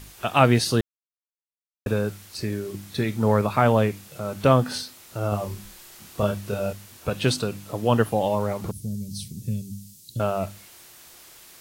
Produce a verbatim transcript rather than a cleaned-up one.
obviously to to to ignore the highlight uh, dunks, um, but uh, but just a, a wonderful all around performance from him. Uh,